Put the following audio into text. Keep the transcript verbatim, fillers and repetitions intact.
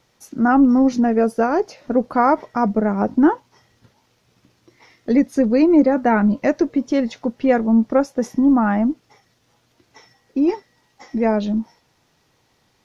нам нужно вязать рукав обратно лицевыми рядами. Эту петелечку первую мы просто снимаем и вяжем.